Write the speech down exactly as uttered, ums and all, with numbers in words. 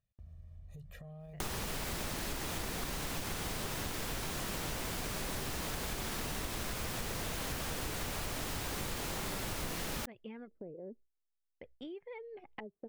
He tried. I am a prayer, but even as